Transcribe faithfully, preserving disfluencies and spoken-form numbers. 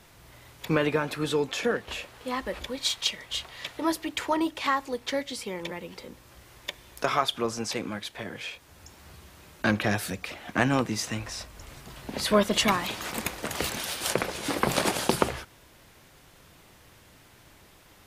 He might have gone to his old church. Yeah, but which church? There must be twenty Catholic churches here in Reddington. The hospital's in Saint Mark's Parish. I'm Catholic. I know these things. It's worth a try.